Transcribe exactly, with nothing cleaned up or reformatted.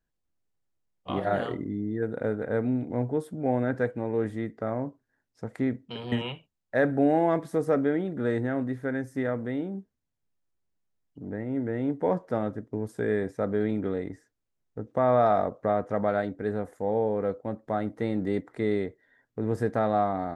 E Olha. aí é, é, é um, é um curso bom, né? Tecnologia e tal. Só que Uhum. é bom a pessoa saber o inglês, né? É um diferencial bem, bem, bem importante para você saber o inglês. Tanto para para trabalhar em empresa fora, quanto para entender, porque quando você está lá